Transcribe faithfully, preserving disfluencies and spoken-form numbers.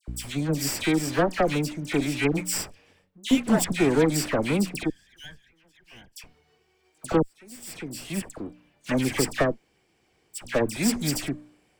vinham de seres altamente inteligentes e considerou inicialmente que o conceito científico manifestado da desmistificação